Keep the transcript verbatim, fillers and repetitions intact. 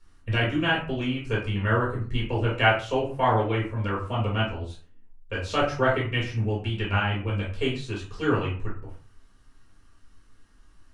And I do not believe that the American people have got so far away from their fundamentals that such recognition will be denied when the case is clearly put before